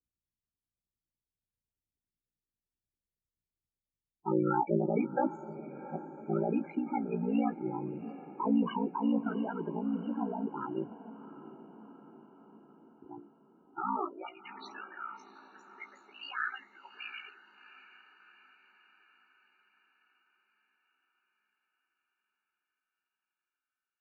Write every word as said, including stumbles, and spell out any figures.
الغريب بس الغريب فيها إن هي يعني أي حاجة أي طريقة بتغني بيها لايقة عليها. آه يعني ده مش شرط أصلا بس بس هي عملت الأغنية حلوة.